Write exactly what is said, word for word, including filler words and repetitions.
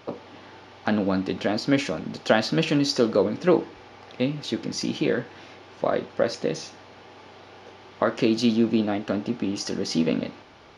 unwanted transmission. The transmission is still going through. Okay, as you can see here, if I press this, R K G U V nine twenty p is still receiving it.